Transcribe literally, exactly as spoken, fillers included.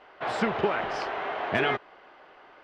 Suplex. And a